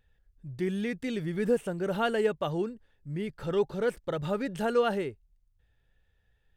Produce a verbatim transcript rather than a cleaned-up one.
दिल्लीतील विविध संग्रहालयं पाहून मी खरोखरच प्रभावित झालो आहे.